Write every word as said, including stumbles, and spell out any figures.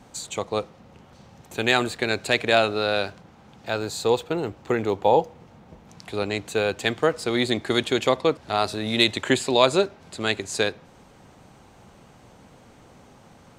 It's chocolate. So now I'm just going to take it out of the out of this saucepan and put it into a bowl because I need to temper it. So we're using couverture chocolate. Uh, so you need to crystallize it to make it set.